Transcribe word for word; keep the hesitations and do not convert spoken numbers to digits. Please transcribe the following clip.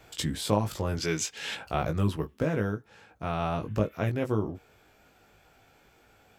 to soft lenses, uh, and those were better, uh, but I never